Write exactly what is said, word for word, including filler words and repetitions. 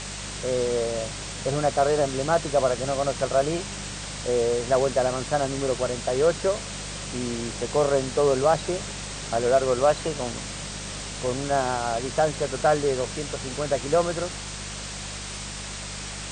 Eh, es una carrera emblemática para quien no conoce el rally. Eh, es la Vuelta a la Manzana número cuarenta y ocho y se corre en todo el valle, a lo largo del valle, con, con una distancia total de doscientos cincuenta kilómetros.